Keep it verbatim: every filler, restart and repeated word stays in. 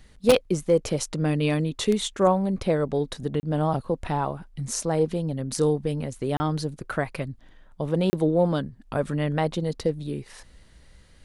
Yet is their testimony only too strong and terrible to the demoniacal power, enslaving and absorbing as the arms of the kraken, of an evil woman over an imaginative youth.